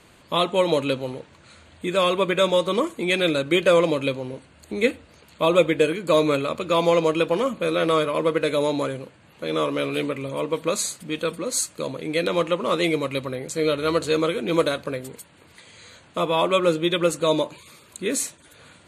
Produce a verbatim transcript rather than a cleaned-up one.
ஆல்பாவோட multiply பண்ணும். இது alpha beta பார்த்தோம்னா இங்கே என்ன இல்லை பீட்டாவோட மல்டிப்ளை பண்ணும். இங்கே ஆல்பா பீட்டா இருக்குது காமா இல்லை. அப்போ காமாவோட மல்டிப்ளை பண்ணால் இப்போ எல்லாம் என்ன ஆயிரும் ஆல்பா பீட்டா காமா மாறிடும். இப்போ என்ன ஒரு மேலே numerator alpha plus beta plus gamma. இங்கே என்ன மல்டிப்ளை பண்ணோம் அதையும் இங்கே மல்டிப்ளை பண்ணிங்க. சரிங்களா? டினாமினேட்டர் சேமாக இருக்குது நியூமரேட்டர் ஆட் பண்ணிக்கோங்க. அப்போ alpha plus beta plus gamma is